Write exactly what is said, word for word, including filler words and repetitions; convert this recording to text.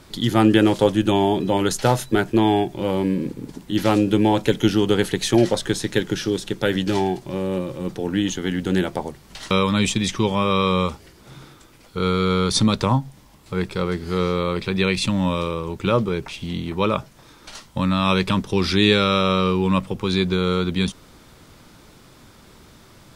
Ivan, bien entendu, dans, dans le staff. Maintenant, euh, Ivan demande quelques jours de réflexion parce que c'est quelque chose qui n'est pas évident euh, pour lui. Je vais lui donner la parole. Euh, on a eu ce discours euh, euh, ce matin avec, avec, euh, avec la direction euh, au club. Et puis voilà, on a avec un projet euh, où on a proposé de, de bien